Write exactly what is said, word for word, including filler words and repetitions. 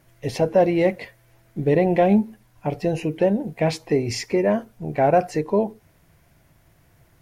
Esatariek beren gain hartzen zuten gazte hizkera garatzeko